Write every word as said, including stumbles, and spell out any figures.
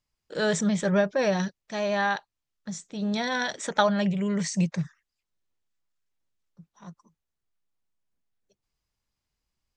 Eh, semester berapa ya? Kayak mestinya setahun lagi lulus gitu. Aku.